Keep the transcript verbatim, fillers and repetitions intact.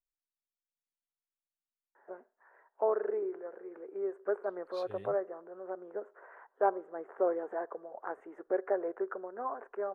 ¿sabes? Horrible, horrible. Y después también fue otro por Sí. allá donde unos amigos, la misma historia, o sea, como así súper caleto y como, no, es que